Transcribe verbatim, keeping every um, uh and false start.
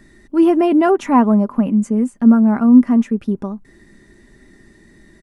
We have made no traveling acquaintances among our own country people.